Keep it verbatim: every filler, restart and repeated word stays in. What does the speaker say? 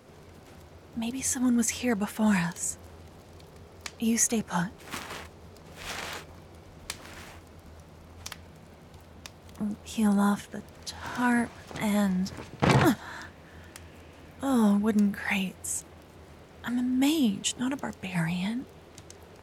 Maybe someone was here before us. You stay put. Peel off the tarp and... Oh, wooden crates. I'm a mage, not a barbarian.